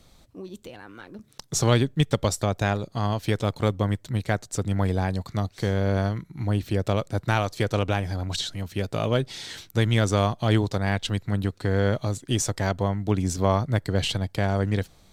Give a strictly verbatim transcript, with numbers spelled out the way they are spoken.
Úgy ítélem meg. Szóval, hogy mit tapasztaltál a fiatalkorodban, amit mondjuk át tudsz adni mai lányoknak, mai fiatal, tehát nálad fiatalabb lányoknak, mert most is nagyon fiatal vagy, de hogy mi az a, a jó tanács, amit mondjuk az éjszakában bulizva ne kövessenek el, vagy mire